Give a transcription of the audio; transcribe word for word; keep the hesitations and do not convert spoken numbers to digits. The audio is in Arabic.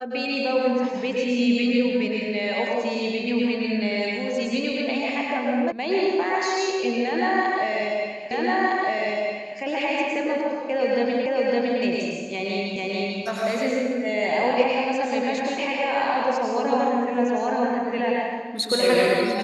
بيني بقى وبين صاحبتي، بيني وبين أختي، بيني وبين جوزي، بيني وبين أي حد عمومًا، ما ينفعش إن أنا آآ إن أنا آآ أخلّي حياتي تتم كده قدّام كده قدّام الناس، يعني يعني صح. لازم أول حاجة مثلًا ما ينفعش كل حاجة أقعد أصورها وأنزّلها، أصورها وأنزّلها. مش كل حاجة تكون